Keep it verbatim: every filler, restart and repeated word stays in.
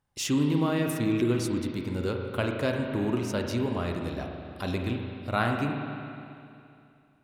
ശൂന്യമായ ഫീൽഡുകൾ സൂചിപ്പിക്കുന്നത് കളിക്കാരൻ ടൂറിൽ സജീവമായിരുന്നില്ല അല്ലെങ്കിൽ റാങ്കിംഗ്